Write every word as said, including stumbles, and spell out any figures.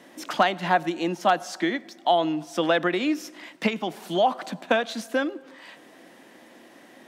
claimed to have the inside scoop on celebrities. People flock to purchase them.